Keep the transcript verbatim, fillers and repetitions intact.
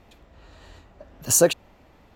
The section